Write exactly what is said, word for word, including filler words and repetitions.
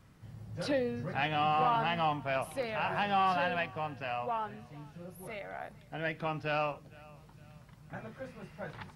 Two. Hang on, one, hang on, Phil. Zero. Uh, hang on, two, animate Quantel. One, zero. Animate Quantel. And the Christmas presents.